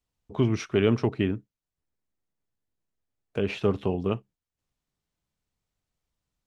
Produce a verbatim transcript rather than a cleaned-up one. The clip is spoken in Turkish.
dokuz buçuk veriyorum. Çok iyiydin. beş dört oldu.